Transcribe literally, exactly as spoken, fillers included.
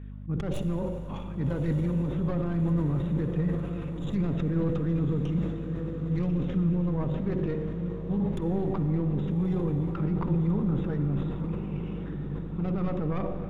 私の枝で実を結ばないものはすべて父がそれを取り除き、実を結ぶものはすべてもっと多く実を結ぶように刈り込みをなさいます。あなた方は